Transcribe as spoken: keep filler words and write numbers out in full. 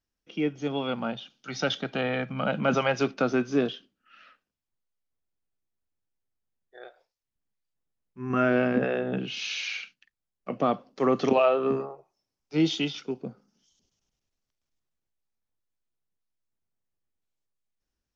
que ia desenvolver mais. Por isso acho que até é mais ou menos o que estás a dizer. Yeah. Mas, opá, por outro lado... Diz, diz, desculpa.